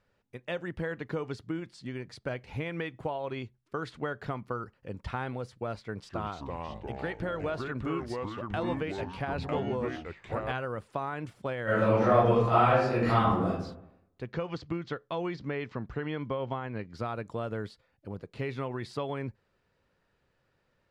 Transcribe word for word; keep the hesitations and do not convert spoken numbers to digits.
In every pair of Tecovas boots, you can expect handmade quality, first wear comfort, and timeless Western style. style. A great pair of Western great boots of Western will elevate boots a casual look a ca- or add a refined flair. They'll draw both eyes and compliments. Tecovas boots are always made from premium bovine and exotic leathers, and with occasional resoling,